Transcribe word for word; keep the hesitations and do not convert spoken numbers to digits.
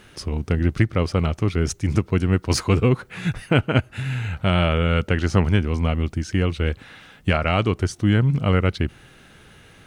So, takže priprav sa na to, že s týmto pôjdeme po schodoch. a, takže som hneď oznámil T C L, že ja rád otestujem, ale radšej